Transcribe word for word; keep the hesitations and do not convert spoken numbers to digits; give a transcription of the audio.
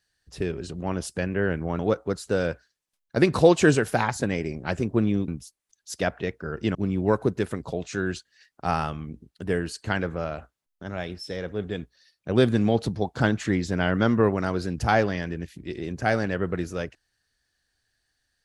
too. Is one a spender and one what? What's the? I think cultures are fascinating. I think when you skeptic or you know when you work with different cultures, um, there's kind of a I don't know how you say it. I've lived in I lived in multiple countries, and I remember when I was in Thailand, and if in Thailand everybody's like,